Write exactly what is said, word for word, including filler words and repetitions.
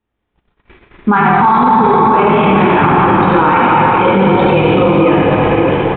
My palms were sweaty and my mouth was dry. It was J-phobia.